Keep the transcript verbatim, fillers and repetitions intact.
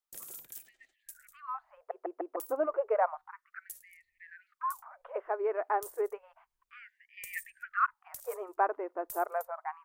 Y por todo lo que queramos, prácticamente es la misma, porque Javier Anzuetegui es agricultor, que es quien imparte estas charlas organizadas.